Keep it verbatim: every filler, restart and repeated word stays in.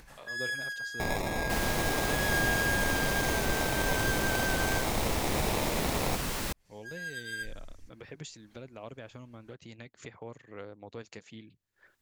اقدر هنا افتح سيرفر. والله ما بحبش البلد العربي عشان هم دلوقتي هناك في حوار موضوع الكفيل